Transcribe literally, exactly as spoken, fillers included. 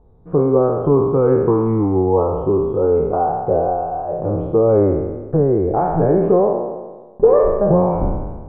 I'm so sorry for you. I'm so sorry, bastard. I'm sorry. Hey, Ashley, are you sure? Yes. Wow.